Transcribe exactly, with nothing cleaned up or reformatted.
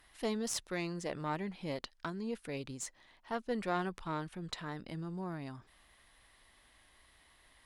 Famous springs at modern Hit on the Euphrates have been drawn upon from time immemorial.